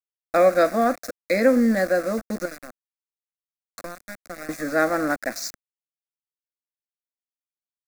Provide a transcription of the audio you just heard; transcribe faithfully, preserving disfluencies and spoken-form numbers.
El Gavot era un nedador poderós, cosa que l'ajudava en la caça.